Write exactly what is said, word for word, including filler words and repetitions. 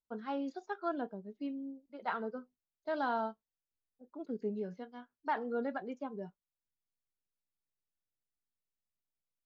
còn hay xuất sắc hơn là cả cái phim địa đạo này cơ. Chắc là cũng thử tìm hiểu xem nha. Bạn gần đây bạn đi xem rồi à?